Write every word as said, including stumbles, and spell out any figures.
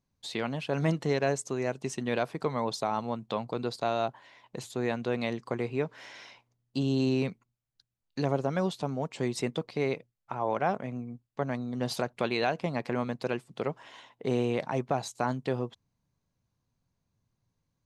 Opciones. Realmente era estudiar diseño gráfico, me gustaba un montón cuando estaba estudiando en el colegio y la verdad me gusta mucho y siento que ahora, en, bueno, en nuestra actualidad, que en aquel momento era el futuro, eh, hay bastantes